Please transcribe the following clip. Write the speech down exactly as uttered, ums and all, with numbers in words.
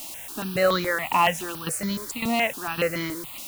familiar as you're listening to it, rather than